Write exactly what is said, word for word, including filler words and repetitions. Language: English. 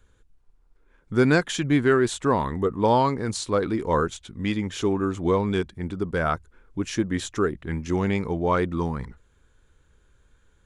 The neck should be very strong, but long and slightly arched, meeting shoulders well knit into the back, which should be straight and joining a wide loin.